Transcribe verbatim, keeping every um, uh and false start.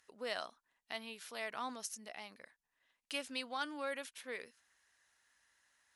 Will, and he flared almost into anger. Give me one word of truth.